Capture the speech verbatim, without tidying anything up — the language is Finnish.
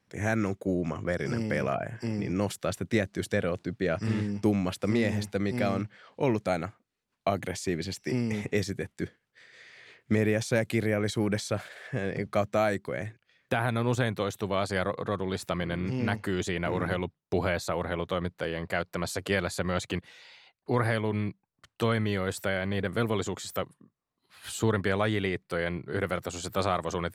hän on kuuma, verinen mm. pelaaja, mm. niin nostaa sitä tiettyä stereotypia mm. tummasta miehestä, mikä mm. on ollut aina aggressiivisesti mm. esitetty mediassa ja kirjallisuudessa kautta aikojen. Tämähän on usein toistuva asia, rodullistaminen mm. näkyy siinä mm. urheilupuheessa, urheilutoimittajien käyttämässä kielessä myöskin. Urheilun toimijoista ja niiden velvollisuuksista suurimpien lajiliittojen yhdenvertaisuus- ja tasa-arvosuunnitelma